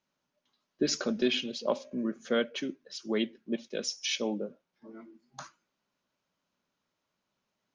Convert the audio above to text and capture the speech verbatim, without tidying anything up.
This condition is often referred to as weightlifter's shoulder.